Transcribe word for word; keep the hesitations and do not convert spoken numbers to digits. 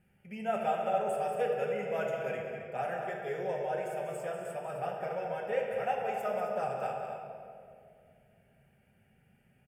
બીના કામદારો સાથે દલીલબાજી કરી કારણ કે તેઓ અમારી સમસ્યાનું સમાધાન કરવા માટે ઘણા પૈસા માંગતા હતા.